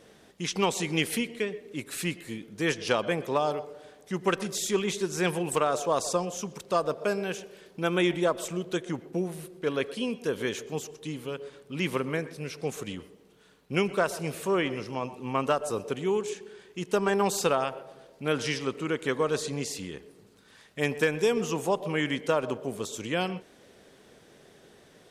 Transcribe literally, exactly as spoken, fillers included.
Isto não significa, e que fique desde já bem claro, que o Partido Socialista desenvolverá a sua ação suportada apenas na maioria absoluta que o povo, pela quinta vez consecutiva, livremente nos conferiu. Nunca assim foi nos mandatos anteriores e também não será na legislatura que agora se inicia. Entendemos o voto maioritário do povo açoriano